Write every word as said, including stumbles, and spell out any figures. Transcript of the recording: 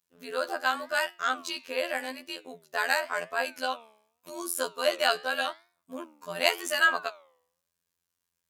विरोधकांमुखार आमची खेळ रणनिती उक्ताडार हाडपा इतलो तूं सकयल देंवतलो म्हूण खरेंच दिसना म्हाका.